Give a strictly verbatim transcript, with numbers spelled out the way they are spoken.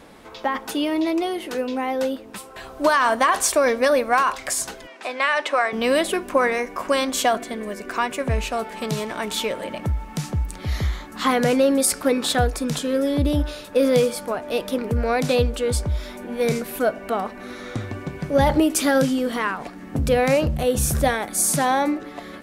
Back to you in the newsroom, Riley. Wow, that story really rocks. And now to our newest reporter, Quinn Shelton, with a controversial opinion on cheerleading. Hi, my name is Quinn Shelton. Cheerleading is a sport. It can be more dangerous than football. Let me tell you how. During a stunt, some